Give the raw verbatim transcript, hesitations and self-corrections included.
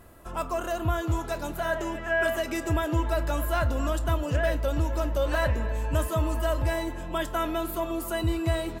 A correr mas nunca cansado, perseguido mas nunca alcançado. Nós estamos bem, tô no controlado. Não somos alguém, mas também somos sem ninguém.